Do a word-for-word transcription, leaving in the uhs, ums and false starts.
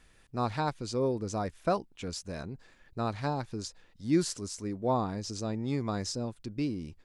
Not half as old as I felt just then, not half as uselessly wise as I knew myself to be.